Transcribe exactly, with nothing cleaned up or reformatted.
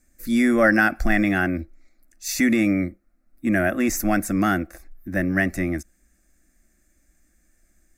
If you are not planning on shooting, you know, at least once a month, then renting is